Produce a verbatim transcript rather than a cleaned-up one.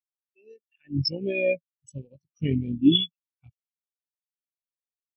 پنجم مسابقات پرمیر لیگ